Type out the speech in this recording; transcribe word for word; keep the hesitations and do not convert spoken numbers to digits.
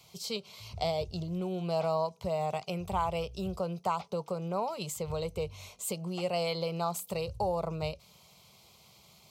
Eh, il numero per entrare in contatto con noi se volete seguire le nostre orme.